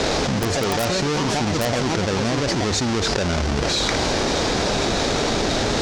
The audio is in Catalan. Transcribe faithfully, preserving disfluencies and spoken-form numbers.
Des d'Euràsia fins a Àfrica del Nord i les Illes Canàries.